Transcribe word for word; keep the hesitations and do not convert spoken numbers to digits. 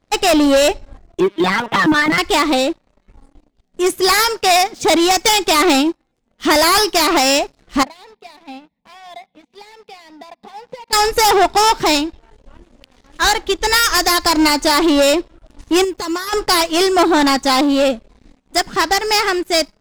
के लिए इस्लाम का माना क्या है, इस्लाम के शरीयतें क्या हैं, हलाल क्या है, हराम क्या है, और इस्लाम के अंदर कौन से कौन से हुकूक हैं और कितना अदा करना चाहिए, इन तमाम का इल्म होना चाहिए। जब खबर में हमसे